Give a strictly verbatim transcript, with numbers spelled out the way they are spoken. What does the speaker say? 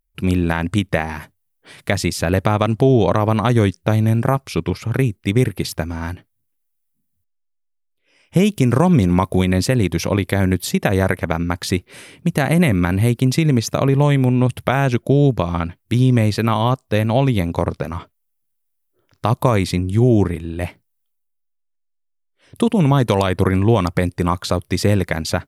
millään pitää. Käsissä lepäävän puuoravan ajoittainen rapsutus riitti virkistämään. Heikin romminmakuinen selitys oli käynyt sitä järkevämmäksi, mitä enemmän Heikin silmistä oli loimunnut pääsy Kuubaan viimeisenä aatteen oljenkortena. Takaisin juurille. Tutun maitolaiturin luona Pentti naksautti selkänsä